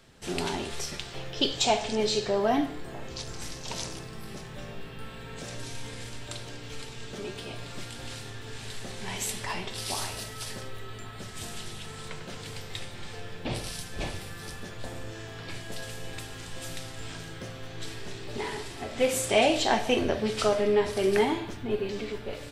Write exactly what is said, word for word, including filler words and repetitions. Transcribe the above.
Right, keep checking as you go in. Make it nice and kind of white. Now, at this stage, I think that we've got enough in there, maybe a little bit